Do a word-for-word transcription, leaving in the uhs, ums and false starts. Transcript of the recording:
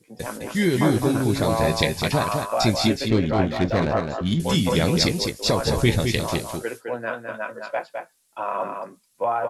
月路公路上的检查站近期就已经实现了一地两检，效果非常显著。Um, but